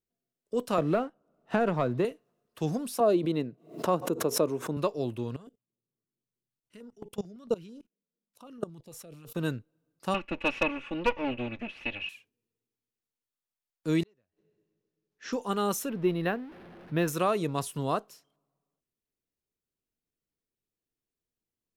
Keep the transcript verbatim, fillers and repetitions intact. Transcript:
o tarla herhalde tohum sahibinin tahtı tasarrufunda olduğunu, hem o tohumu dahi tarla mutasarrıfının tahtı tasarrufunda olduğunu gösterir. Öyle de şu anasır denilen mezra-i masnuat